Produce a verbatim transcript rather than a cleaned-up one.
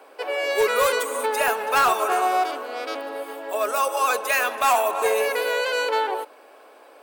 olójú jẹ́ ń bá ọ̀rọ̀ ọlọ́wọ́ jẹ́ ń bá ọ gbé.